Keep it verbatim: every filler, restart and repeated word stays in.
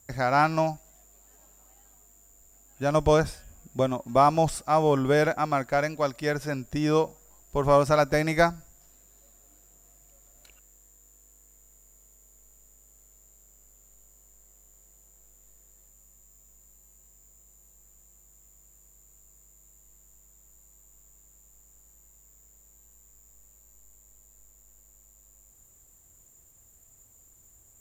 Jarano. Ya no podés. Bueno, vamos a volver a marcar en cualquier sentido. Por favor, sala técnica.